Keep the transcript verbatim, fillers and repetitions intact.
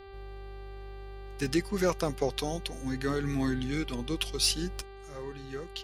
Des découvertes importantes ont également eu lieu dans d'autres sites à Holyoke